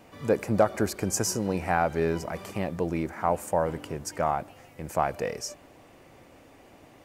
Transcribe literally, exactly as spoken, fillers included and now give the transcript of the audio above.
that conductors consistently have is, I can't believe how far the kids got in five days.